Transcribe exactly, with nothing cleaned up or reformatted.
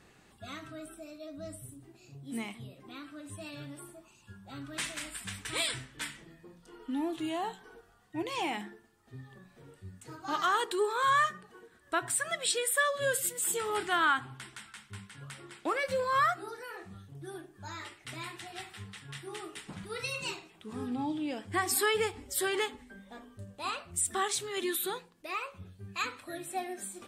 Ben polis arabası ne? istiyorum. Ben polis arabası. Ben polis arabası. Ne oldu ya? O ne? Tamam. Aa Duhan. Baksana bir şey sallıyor simsiyah oradan. O ne Duhan? Dur dur bak ben tele... Dur dur dedim. Duhan ne oluyor? Ha söyle söyle. Bak ben. Sipariş mi veriyorsun? Ben hem polis arabası